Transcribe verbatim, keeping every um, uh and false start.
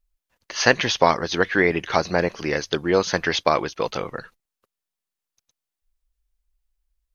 The center spot was recreated cosmetically as the real center spot was built over.